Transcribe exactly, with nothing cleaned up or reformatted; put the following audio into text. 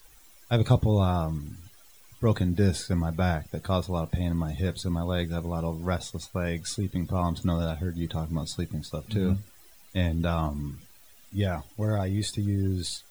I have a couple um, broken discs in my back that cause a lot of pain in my hips and my legs. I have a lot of restless legs, sleeping problems. I know that I heard you talking about sleeping stuff too. Mm-hmm. And um, yeah, where I used to use